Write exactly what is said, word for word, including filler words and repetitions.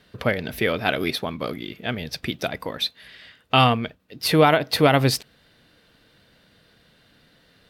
player in the field had at least one bogey. I mean, it's a Pete Dye course. Um, two out of two out of his